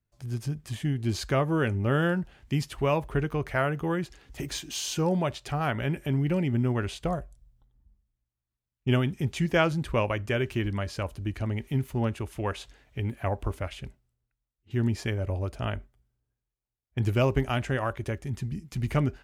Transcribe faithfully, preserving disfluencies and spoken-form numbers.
To, to discover and learn these twelve critical categories takes so much time, and, and we don't even know where to start. You know, in, in two thousand twelve, I dedicated myself to becoming an influential force in our profession. You hear me say that all the time. And developing EntreArchitect into be, to become